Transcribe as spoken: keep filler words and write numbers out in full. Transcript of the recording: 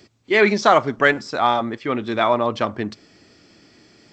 Yeah, we can start off with Brent's. Um, if you want to do that one, I'll jump into